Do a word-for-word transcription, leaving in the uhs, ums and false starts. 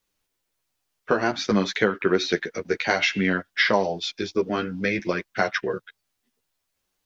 Perhaps the most characteristic of the Kashmir shawls is the one made like patchwork.